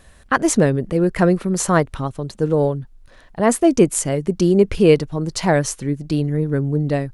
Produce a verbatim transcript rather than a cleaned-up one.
At this moment they were coming from a side path onto the lawn, and as they did so the Dean appeared upon the terrace through the deanery room window.